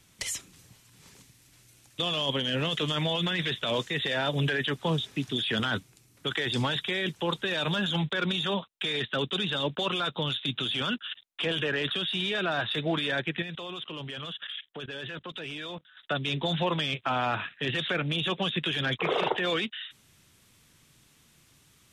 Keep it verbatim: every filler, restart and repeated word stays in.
No, no, primero nosotros no hemos manifestado que sea un derecho constitucional. Lo que decimos es que el porte de armas es un permiso que está autorizado por la Constitución, que el derecho sí a la seguridad que tienen todos los colombianos pues debe ser protegido también conforme a ese permiso constitucional que existe hoy.